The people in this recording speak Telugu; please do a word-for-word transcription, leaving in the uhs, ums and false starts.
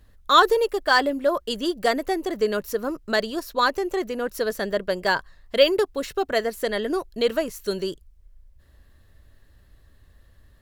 ఆధునిక కాలంలో ఇది గణతంత్ర దినోత్సవం మరియు స్వాతంత్య్ర దినోత్సవ సందర్భంగా రెండు పుష్ప ప్రదర్శనలను నిర్వహిస్తుంది.